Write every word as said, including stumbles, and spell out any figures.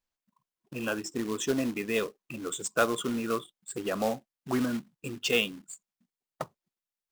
En la distribución en video en los Estados Unidos se llamó Women in Chains.